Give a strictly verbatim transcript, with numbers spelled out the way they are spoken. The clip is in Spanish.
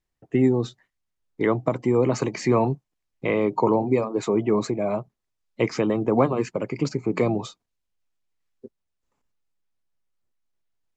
partidos. Ir a un partido de la selección eh, Colombia, donde soy yo, será excelente. Bueno, y espera que clasifiquemos.